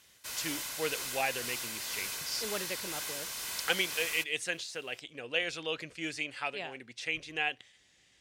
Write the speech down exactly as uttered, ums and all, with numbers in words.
to for the, why they're making these changes. And what did it come up with? I mean, it, it essentially said, like, you know, layers are a little confusing, how they're yeah. going to be changing that.